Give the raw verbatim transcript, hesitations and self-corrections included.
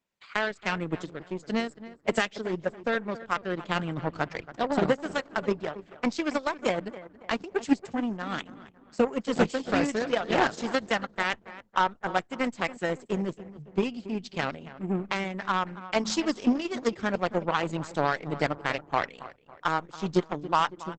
Harris County, which is where Houston is, it's actually the third most populated county in the whole country. Oh, wow. So this is like a big deal. And she was elected, I think, when she was twenty-nine. So it's just That's a impressive. huge deal. Yeah. yeah, she's a Democrat, um, elected in Texas in this big, huge county. Mm-hmm. And um, and she was immediately kind of like a rising star in the Democratic Party. Um, she did a lot to